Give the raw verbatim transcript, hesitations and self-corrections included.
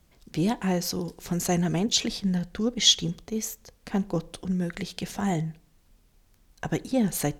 Wer also von seiner menschlichen Natur bestimmt ist, kann Gott unmöglich gefallen. Aber ihr seid